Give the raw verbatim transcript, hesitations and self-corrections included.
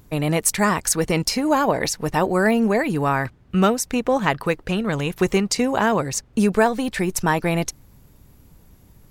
in its tracks within two hours without worrying where you are. Most people had quick pain relief within two hours. Ubrelvy treats migraine at